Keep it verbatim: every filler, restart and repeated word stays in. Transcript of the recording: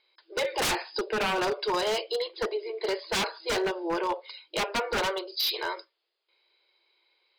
Ben presto però l'autore inizia a disinteressarsi al lavoro e abbandona medicina.